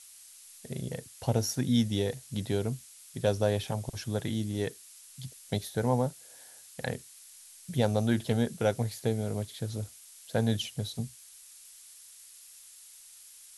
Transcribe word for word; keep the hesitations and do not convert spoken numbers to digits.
E, parası iyi diye gidiyorum. Biraz daha yaşam koşulları iyi diye gitmek istiyorum ama yani bir yandan da ülkemi bırakmak istemiyorum açıkçası. Sen ne düşünüyorsun?